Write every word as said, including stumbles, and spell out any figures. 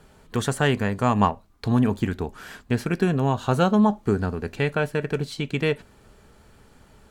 土砂災害がまあ共に起きると。で、それというのはハザードマップなどで警戒されている地域で